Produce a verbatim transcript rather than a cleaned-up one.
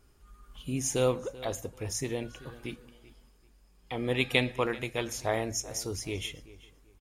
He served as the president of the American Political Science Association.